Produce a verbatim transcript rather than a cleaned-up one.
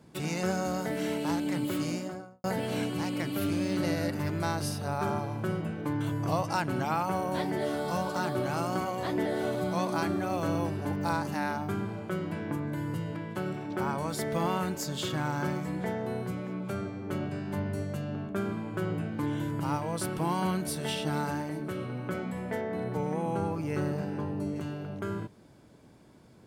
Feel, I can feel, I can feel it in my soul. Oh, I know, oh, I know, oh, I know who I am. I was born to shine. I was born to shine.